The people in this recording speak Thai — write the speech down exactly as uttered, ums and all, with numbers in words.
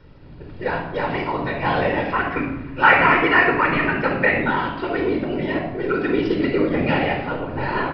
อย่าอย่าให้คนแต่งงานเลยนะครับรายได้ที่ได้ทุกวันนี้มันจำเป็นมากถ้าไม่มีตรงนี้ไม่รู้จะมีชีวิตอยู่ยังไงอะครับนะ